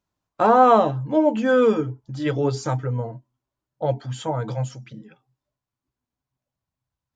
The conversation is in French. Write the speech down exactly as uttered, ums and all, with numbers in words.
Ah! Mon Dieu! dit Rose simplement, en poussant un grand soupir.